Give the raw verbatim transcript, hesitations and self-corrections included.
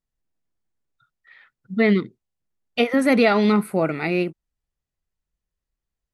Bueno, esa sería una forma, eh